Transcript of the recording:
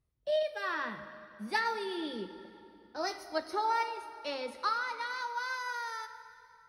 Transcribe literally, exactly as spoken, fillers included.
Eva, Zoe, Alex for toys is on our way!